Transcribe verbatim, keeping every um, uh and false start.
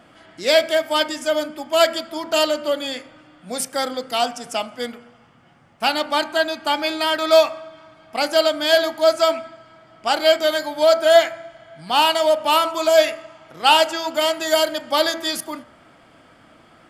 AK forty seven తుపాకీ తూటాలతోని ముష్కర్లు కాల్చి చంపినరు. తన భర్తను తమిళనాడులో ప్రజల మేలు కోసం పర్యటనకు పోతే మానవ బాంబులై రాజీవ్ గాంధీ గారిని బలి తీసుకుంటే